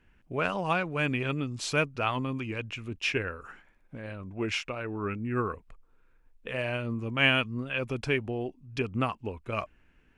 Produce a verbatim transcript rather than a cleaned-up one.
Well, I went in and sat down on the edge of a chair and wished I were in Europe, and the man at the table did not look up.